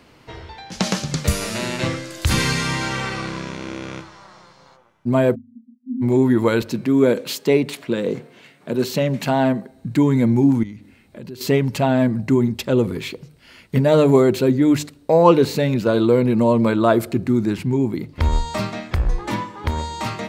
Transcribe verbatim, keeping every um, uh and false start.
My movie was to do a stage play at the same time doing a movie, at the same time doing television. In other words, I used all the things I learned in all my life to do this movie.